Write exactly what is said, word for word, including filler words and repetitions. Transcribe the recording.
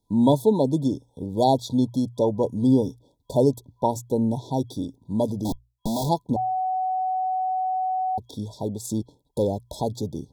ꯃꯐꯝ ꯑꯗꯨꯒꯤ ꯔꯥꯖꯅꯤꯇꯤ ꯇꯧꯕ ꯃꯤꯑꯣꯏ ꯈꯥꯂꯤꯗ ꯄꯥꯁꯇꯟꯅ ꯍꯥꯏꯈꯤ ꯃꯗꯨꯗꯤ ꯃꯍꯥꯛꯅ ꯍꯥꯏꯕꯁꯤ ꯀꯌꯥ ꯊꯥꯖꯗꯦ꯫